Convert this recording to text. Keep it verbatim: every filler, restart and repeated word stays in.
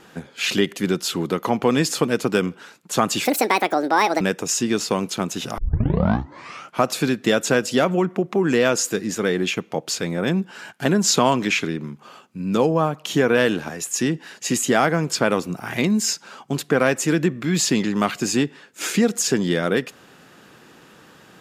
schlägt wieder zu. Der Komponist von etwa dem zwanzig fünfzehn Beitrag Golden Boy oder netter Siegersong zwanzig achtzehn hat für die derzeit ja wohl populärste israelische Popsängerin einen Song geschrieben. Noah Kirel heißt sie. Sie ist Jahrgang zweitausendeins und bereits ihre Debütsingle machte sie vierzehnjährig.